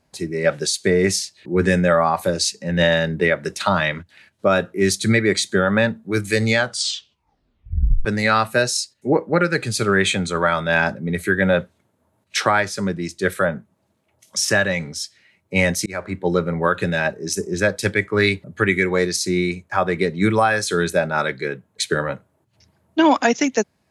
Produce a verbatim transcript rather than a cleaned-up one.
They have the space within their office and then they have the time, but is to maybe experiment with vignettes in the office. What what are the considerations around that? I mean, if you're going to try some of these different settings and see how people live and work in that, is, is that typically a pretty good way to see how they get utilized, or is that not a good experiment? No, I think that